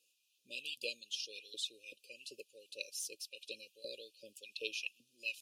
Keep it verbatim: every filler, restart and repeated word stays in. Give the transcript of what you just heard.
Many demonstrators who had come to the protests expecting a broader confrontation left